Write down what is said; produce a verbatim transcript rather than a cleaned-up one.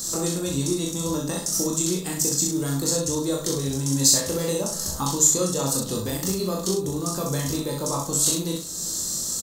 कभी कभी ये भी देखने को मिलता है four G B and six G B RAM के साथ जो भी आपके रेडमी में सेट बैठेगा आप उसके और जा सकते हो। बैटरी की बात करूँ दोनों का बैटरी बैकअप आपको सेम देख